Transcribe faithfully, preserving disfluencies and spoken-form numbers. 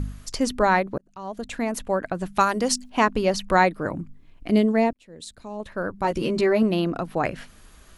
his bride with all the transport of the fondest, happiest bridegroom, and in raptures called her by the endearing name of wife.